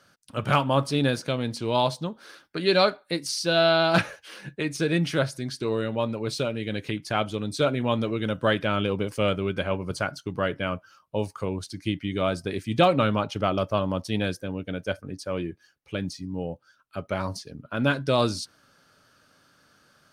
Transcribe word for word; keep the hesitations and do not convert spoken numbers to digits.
about Martinez coming to Arsenal. But, you know, it's uh, it's an interesting story and one that we're certainly going to keep tabs on, and certainly one that we're going to break down a little bit further with the help of a tactical breakdown, of course, to keep you guys that if you don't know much about Lautaro Martinez, then we're going to definitely tell you plenty more about him. And that does